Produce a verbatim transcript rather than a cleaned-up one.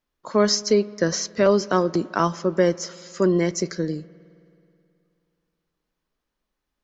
Caustic that spells out the alphabet phonetically.